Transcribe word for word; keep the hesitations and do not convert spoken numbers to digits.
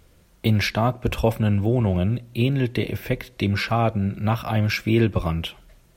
In stark betroffenen Wohnungen ähnelt der Effekt dem Schaden nach einem Schwelbrand.